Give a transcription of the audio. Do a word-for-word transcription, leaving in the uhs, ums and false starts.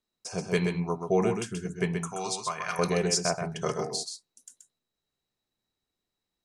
have been reported to have been caused by alligator snapping turtles.